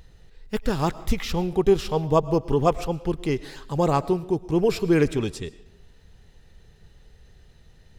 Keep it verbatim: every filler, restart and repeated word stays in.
একটা আর্থিক সংকটের সম্ভাব্য প্রভাব সম্পর্কে আমার আতঙ্ক ক্রমশ বেড়ে চলেছে।